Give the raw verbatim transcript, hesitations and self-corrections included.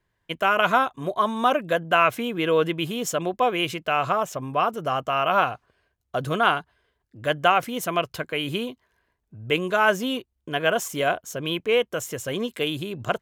इतारः Muammar गद्दाफीविरोधिभिः समुपवेशिताः संवाददातारः अधुना गद्दाफीसमर्थकैः बेङ्गाज़ीनगरस्य समीपे तस्य सैनिकैः भर्त्सयन्ति।